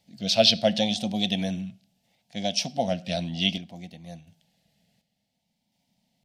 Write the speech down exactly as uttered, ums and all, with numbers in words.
그 사십팔 장에서도 보게 되면 그가 축복할 때 한 얘기를 보게 되면